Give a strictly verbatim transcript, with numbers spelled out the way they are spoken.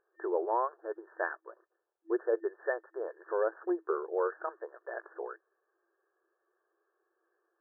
to a long, heavy sapling, which had been fenced in for a sleeper or something of that sort.